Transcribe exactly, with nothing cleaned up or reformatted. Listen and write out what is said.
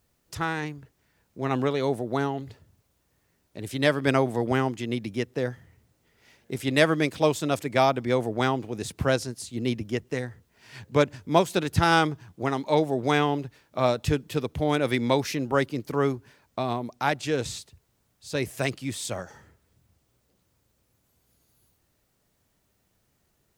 time when I'm really overwhelmed. And if you've never been overwhelmed, you need to get there. If you've never been close enough to God to be overwhelmed with His presence, you need to get there. But most of the time when I'm overwhelmed uh, to, to the point of emotion breaking through, um, I just say, thank you, sir.